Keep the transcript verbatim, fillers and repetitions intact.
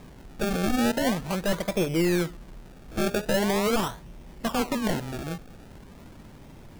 อืมทำตัวปกติดีมีไปเจอเลยล่ะไม่ค่อยคิดแบบนี้